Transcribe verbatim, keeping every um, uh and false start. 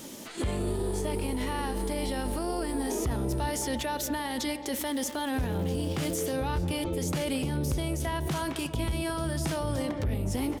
Second half, deja vu in the sound. Spicer drops magic, defender spun around. He hits the rocket, the stadium sings that funky canyo, the soul it brings. Ain't